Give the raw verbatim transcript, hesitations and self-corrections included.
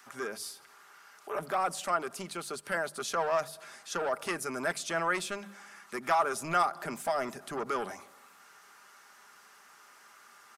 this. What if God's trying to teach us as parents to show us, show our kids in the next generation that God is not confined to a building?